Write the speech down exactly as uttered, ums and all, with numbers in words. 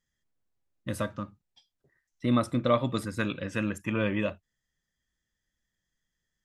Exacto. Sí, más que un trabajo, pues es el, es el estilo de vida.